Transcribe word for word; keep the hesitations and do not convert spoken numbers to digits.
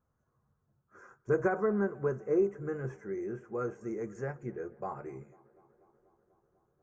The government with eight ministries was the executive body.